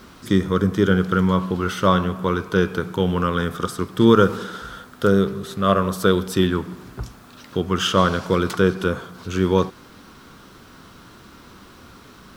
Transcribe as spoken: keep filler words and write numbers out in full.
orijentirani prema poboljšanju kvalitete komunalne infrastrukture, te naravno sve u cilju poboljšanja kvalitete života.